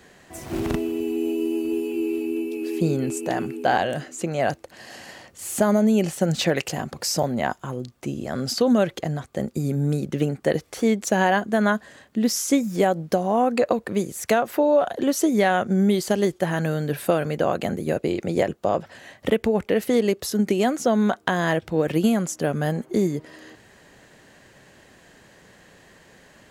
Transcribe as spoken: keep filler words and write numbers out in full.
Finstämt där, signerat Sanna Nilsson, Shirley Clamp och Sonja Aldén. Så mörk är natten i midvintertid så här denna Lucia-dag, och vi ska få Lucia mysa lite här nu under förmiddagen. Det gör vi med hjälp av reporter Filip Sundén som är på Renströmmen i